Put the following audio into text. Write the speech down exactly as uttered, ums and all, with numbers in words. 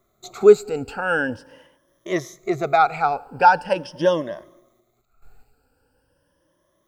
twists and turns is, is about how God takes Jonah.